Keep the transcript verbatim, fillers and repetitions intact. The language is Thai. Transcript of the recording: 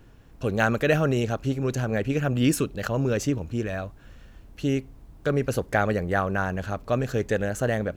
ผลงานมันก็ได้เท่านี้ครับพี่ก็ไม่รู้จะทำไงพี่ก็ทำดีที่สุดในคำว่ามืออาชีพของพี่แล้วพี่ก็มีประสบการณ์มาอย่างยาวนานนะครับก็ไม่เคยเจอนักแสดงแบบ